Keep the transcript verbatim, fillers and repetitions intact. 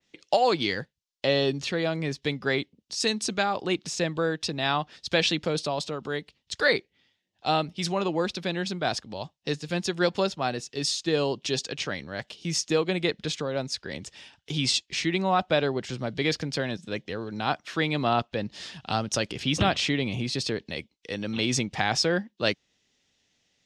all year. And Trae Young has been great since about late December to now, especially post All-Star break. It's great. Um, he's one of the worst defenders in basketball. His defensive real plus minus is still just a train wreck. He's still going to get destroyed on screens. He's shooting a lot better, which was my biggest concern, is like they were not freeing him up. And um, it's like, if he's not shooting and he's just a, an amazing passer, like